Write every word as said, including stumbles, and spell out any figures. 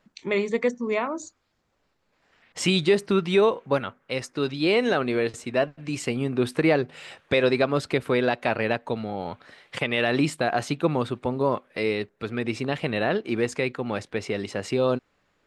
¿Me dijiste que estudiabas? Sí, yo estudio, bueno, estudié en la universidad diseño industrial, pero digamos que fue la carrera como generalista, así como supongo, eh, pues medicina general y ves que hay como especialización.